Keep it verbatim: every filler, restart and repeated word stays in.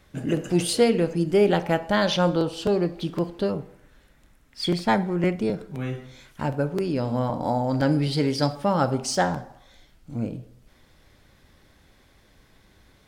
Le pousset, le ridé, la catin, Jean Dosso, le petit courteau. C'est ça que vous voulez dire? Oui. Ah ben oui, on, on amusait les enfants avec ça. Oui.